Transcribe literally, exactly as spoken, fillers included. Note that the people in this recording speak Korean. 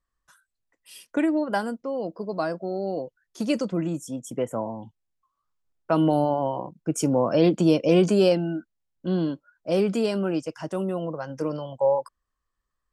그리고 나는 또 그거 말고 기계도 돌리지, 집에서. 그러니까 뭐, 그치, 뭐, 엘디엠, 엘디엠, 음, 엘디엠을 이제 가정용으로 만들어 놓은 거,